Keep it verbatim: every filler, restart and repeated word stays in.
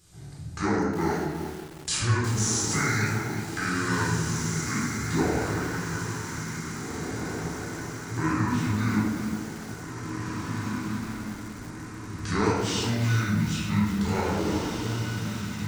Gasoline spit power.